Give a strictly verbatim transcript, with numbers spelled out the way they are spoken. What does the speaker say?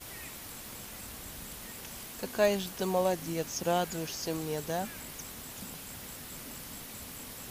какая же ты молодец, радуешься мне, да?